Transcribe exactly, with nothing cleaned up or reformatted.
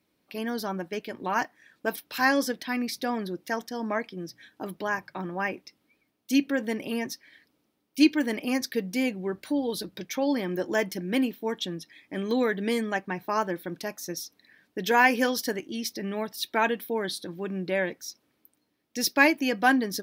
Volcanoes on the vacant lot left piles of tiny stones with telltale markings of black on white. Deeper than ants, deeper than ants could dig were pools of petroleum that led to many fortunes and lured men like my father from Texas. The dry hills to the east and north sprouted forests of wooden derricks. Despite the abundance of